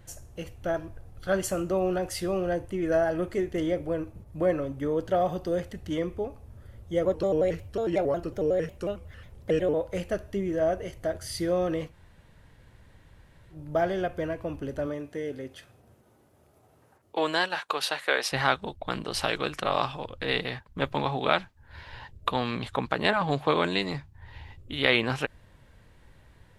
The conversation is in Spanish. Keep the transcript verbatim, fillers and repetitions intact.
estar realizando una acción, una actividad, algo que te diga, bueno, bueno, yo trabajo todo este tiempo y hago todo esto y aguanto todo esto, pero esta actividad, esta acción, es, vale la pena completamente el hecho. Una de las cosas que a veces hago cuando salgo del trabajo, eh, me pongo a jugar con mis compañeros un juego en línea y ahí nos